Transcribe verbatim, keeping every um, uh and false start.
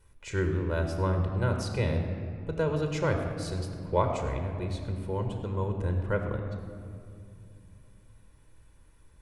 True, the last line did not scan, but that was a trifle, since the quatrain at least conformed to the mode then prevalent.